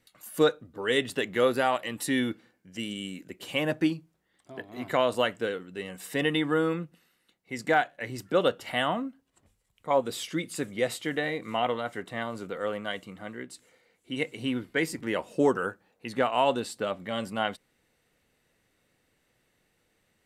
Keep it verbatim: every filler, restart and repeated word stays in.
foot bridge that goes out into the the canopy. Oh, that wow. He calls like the the infinity room. He's got he's built a town called the Streets of Yesterday, modeled after towns of the early nineteen hundreds. He he was basically a hoarder. He's got all this stuff, guns, knives.